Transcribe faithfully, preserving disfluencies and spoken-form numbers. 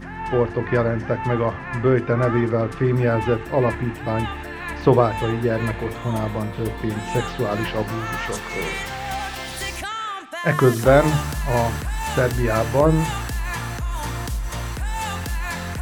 portok jelentek meg a Böjte nevével fémjelzett alapítvány szlovákiai gyermekotthonában történt szexuális abúzusokról. Eközben a Szerbiában